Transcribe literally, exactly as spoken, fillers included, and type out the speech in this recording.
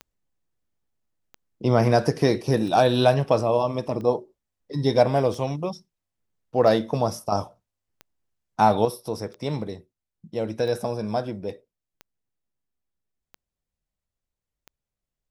Imagínate que, que el, el año pasado me tardó en llegarme a los hombros por ahí como hasta agosto, septiembre. Y ahorita ya estamos en mayo y ve.